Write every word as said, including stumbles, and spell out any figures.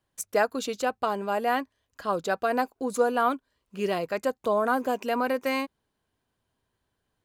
नुस्त्याकुशीच्या पानवाल्यान खावच्या पानाक उजो लावन गिरायकाच्या तोंडांत घातलें मरे तें.